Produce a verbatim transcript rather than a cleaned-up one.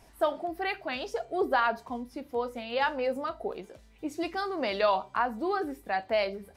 são com frequência usados como se fossem a mesma coisa. Explicando melhor, as duas estratégias